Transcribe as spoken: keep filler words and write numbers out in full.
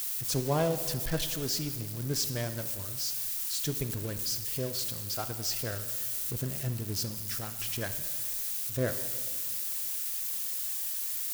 It's a wild, tempestuous evening when this man that was, stooping to wipe some hailstones out of his hair with an end of his own dropped jacket, there,